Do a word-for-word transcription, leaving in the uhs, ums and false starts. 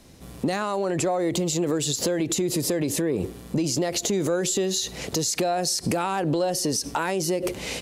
Now I want to draw your attention to verses thirty-two through thirty-three. These next two verses discuss God blesses Isaac